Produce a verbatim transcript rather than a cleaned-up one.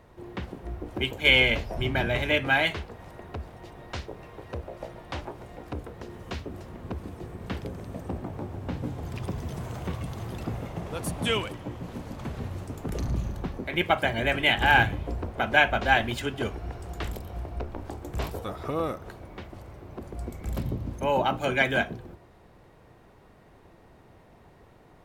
บิ๊กเพย์มีแมตช์อะไรให้เล่นไหมLet's do it อันนี้ปรับแต่งอะไรได้ไหมเนี่ยอ่าปรับได้ปรับได้มีชุดอยู่ Off the hook โอ้อัพเพิร์กได้ด้วย